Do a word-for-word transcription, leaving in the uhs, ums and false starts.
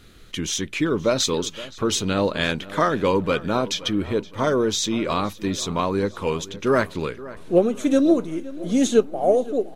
to secure vessels, personnel, and cargo, but not to hit piracy off the Somalia coast directly. 我们去的目的一是保护